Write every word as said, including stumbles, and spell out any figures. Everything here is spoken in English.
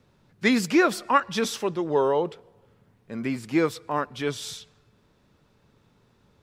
These gifts aren't just for the world, and these gifts aren't just